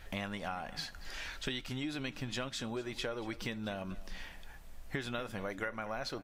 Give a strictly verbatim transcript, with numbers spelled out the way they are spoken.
and the eyes. So you can use them in conjunction with each other. We can, um, here's another thing. If I grab my lasso,